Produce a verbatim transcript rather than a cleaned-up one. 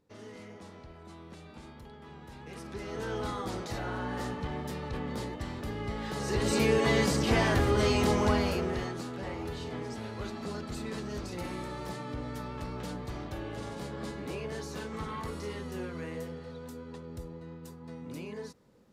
It's been a long time since Eunice Kathleen Wayman's patience was put to the test. Nina Simone did the rest.